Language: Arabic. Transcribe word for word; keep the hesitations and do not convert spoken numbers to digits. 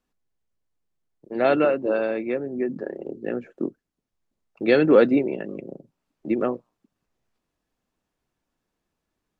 لا لا، ده جامد جدا يعني، زي ما شفتوه. جامد وقديم يعني، قديم أوي.